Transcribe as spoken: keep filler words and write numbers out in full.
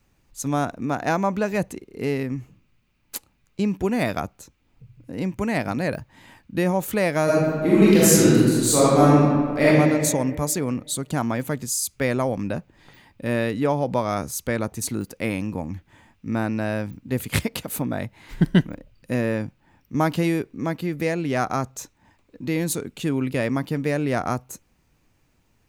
Så man, man, ja, man blir rätt eh, imponerat. Imponerande är det. Det har flera olika slut, så att man, är man en sån person så kan man ju faktiskt spela om det. Eh, jag har bara spelat till slut en gång, men eh, det fick räcka för mig. eh, man, kan ju, man kan ju välja att, det är en så kul grej, man kan välja att